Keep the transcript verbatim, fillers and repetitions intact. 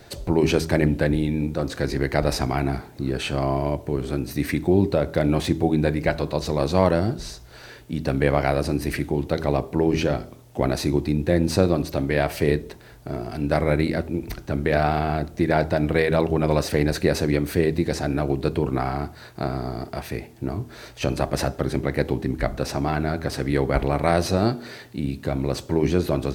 Pluges que anem tenint doncs, quasi bé cada setmana i això doncs, ens dificulta que no s'hi puguin dedicar totes les hores i també a vegades ens dificulta que la pluja, quan ha sigut intensa, doncs, també ha fet eh, endarrerir, també ha tirat enrere alguna de les feines que ja s'havien fet i que s'han hagut de tornar eh, a fer. No? Això ens ha passat, per exemple, aquest últim cap de setmana, que s'havia obert la rasa i que amb les pluges doncs,